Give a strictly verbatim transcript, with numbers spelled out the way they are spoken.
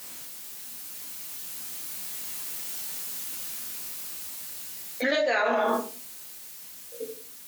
Que legal.